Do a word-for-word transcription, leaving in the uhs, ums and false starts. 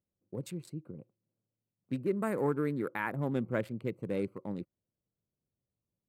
What's your secret? Begin by ordering your at-home impression kit today for only